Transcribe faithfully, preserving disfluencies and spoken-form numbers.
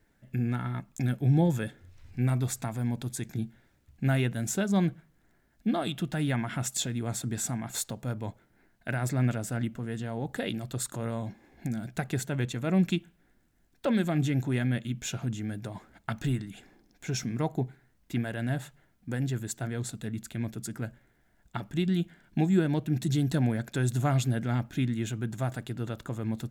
na umowy na dostawę motocykli na jeden sezon. No i tutaj Yamaha strzeliła sobie sama w stopę, bo Razlan Razali powiedział: ok, no to skoro takie stawiacie warunki, to my wam dziękujemy i przechodzimy do Aprilia. W przyszłym roku Team R N F będzie wystawiał satelickie motocykle Aprilia. Mówiłem o tym tydzień temu, jak to jest ważne dla Aprilii, żeby dwa takie dodatkowe motocykle